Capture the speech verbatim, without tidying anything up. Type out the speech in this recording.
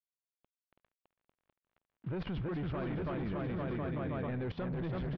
This was pretty funny, funny, funny, funny, funny, funny, and there's something.